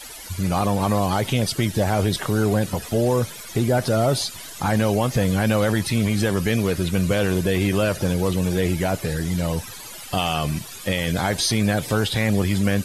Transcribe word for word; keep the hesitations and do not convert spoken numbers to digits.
You know, I don't, I don't know. I can't speak to how his career went before he got to us. I know one thing. I know every team he's ever been with has been better the day he left than it was when the day he got there, you know. Um, and I've seen that firsthand, what he's meant